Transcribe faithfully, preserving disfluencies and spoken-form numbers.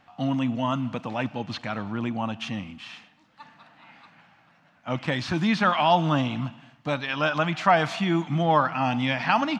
Only one, but the light bulb's got to really want to change. Okay, so these are all lame, but let, let me try a few more on you. How many